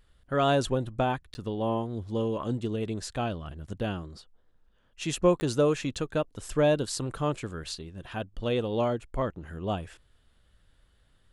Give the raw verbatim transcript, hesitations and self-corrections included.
Her eyes went back to the long, low, undulating skyline of the downs. She spoke as though she took up the thread of some controversy that had played a large part in her life.